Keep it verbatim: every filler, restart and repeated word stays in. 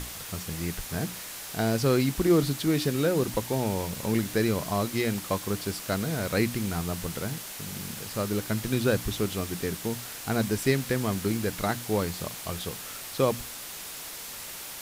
நான் செஞ்சுக்கிட்டு இருந்தேன். ஸோ இப்படி ஒரு சுச்சுவேஷனில் ஒரு பக்கம் உங்களுக்கு தெரியும் ஆகி அண்ட் காக்ரோச்சஸ்க்கான ரைட்டிங் நான் தான் பண்ணுறேன். ஸோ அதில் கண்டினியூஸாக எபிசோட்ஸ் வந்துகிட்டே இருக்கும். And at the same time I'm doing the track voice also. So